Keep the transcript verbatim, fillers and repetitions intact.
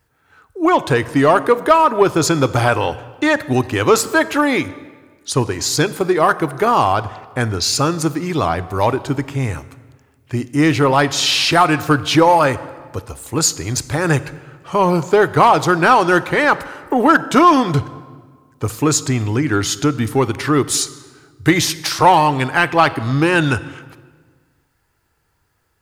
"We'll take the Ark of God with us in the battle. It will give us victory." So they sent for the Ark of God, and the sons of Eli brought it to the camp. The Israelites shouted for joy, but the Philistines panicked. "Oh, their gods are now in their camp. We're doomed." The Philistine leader stood before the troops. "Be strong and act like men.